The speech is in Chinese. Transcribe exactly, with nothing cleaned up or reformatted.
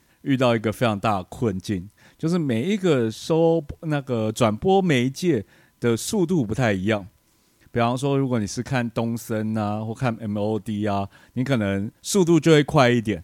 遇到一个非常大的困境，就是每一个收那个转播媒介的速度不太一样。比方说，如果你是看东森啊，或看 M O D 啊，你可能速度就会快一点。